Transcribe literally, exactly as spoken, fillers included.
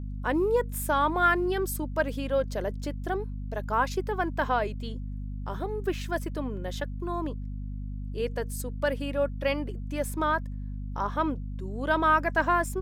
अन्यत् सामान्यं सूपर्हीरोचलच्चित्रं प्रकाशितवन्तः इति अहं विश्वसितुं न शक्नोमि। एतत् सूपर्हीरोट्रेण्ड् इत्यस्मात् अहं दूरम् आगतः अस्मि।